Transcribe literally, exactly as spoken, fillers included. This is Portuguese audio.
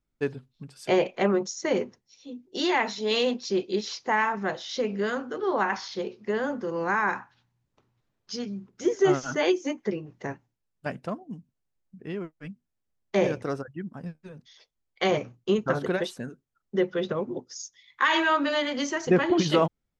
Cedo, muito cedo. É, é muito cedo. E a gente estava chegando lá, chegando lá de Ah, dezesseis e trinta. ah, então, eu, hein? Ia É, atrasar demais. Né? é. Tá Então, depois, escurecendo. depois do almoço. Aí meu amigo ele disse assim, pra Depois, gente. ó.